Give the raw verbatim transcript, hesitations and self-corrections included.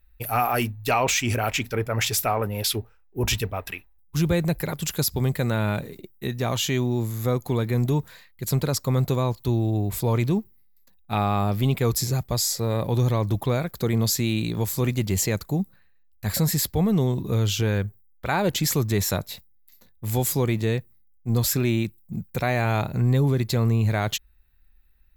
a aj ďalší hráči, ktorí tam ešte stále nie sú, určite patrí. Už iba jedna krátučka spomienka na ďalšiu veľkú legendu. Keď som teraz komentoval tú Floridu a vynikajúci zápas odohral Duclair, ktorý nosí vo Floride desiatku, tak som si spomenul, že práve číslo desať vo Floride nosili traja neuveriteľní hráči.